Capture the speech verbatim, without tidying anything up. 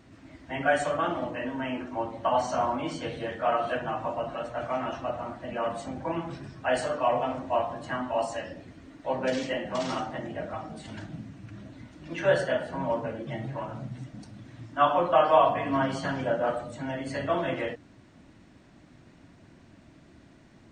Մենք այսօրվա մոտենում էինք մոտ տասը ամիս և երկարատև նախապատրաստական աշխատանքների արդյունքում այսօր կարող եմ հպարտությամբ ասել. Օրբելի կենտրոնն արդեն իրականություն է։ Ինչու է ստեղծվում Օրբելի կենտրոնը։ Նախորդ տարվա ապրիլ-մայիսյան իրադարձություններից հետո մեր